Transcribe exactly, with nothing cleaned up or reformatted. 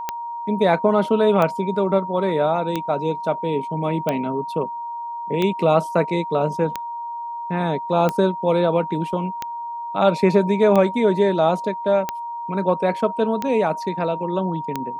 কিন্তু এখন আসলে এই ভার্সিটিতে ওঠার পরে আর এই কাজের চাপে সময়ই পাই না, বুঝছো। এই ক্লাস থাকে, ক্লাসের, হ্যাঁ ক্লাসের পরে আবার টিউশন। আর শেষের দিকে হয় কি, ওই যে লাস্ট একটা, মানে গত এক সপ্তাহের মধ্যে এই আজকে খেলা করলাম উইকেন্ডে,